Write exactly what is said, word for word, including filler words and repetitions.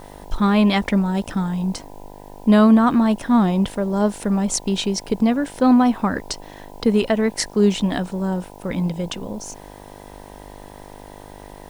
pine after my kind. No, not my kind, for love for my species could never fill my heart to the utter exclusion of love for individuals.